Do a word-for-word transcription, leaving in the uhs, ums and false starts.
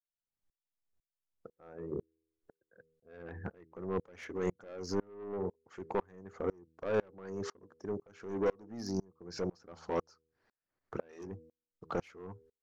Aí, é, aí quando meu pai chegou em casa, eu fui correndo e falei, pai, a mãe falou que teria um cachorro igual ao do vizinho. Comecei a mostrar foto pra ele, do cachorro.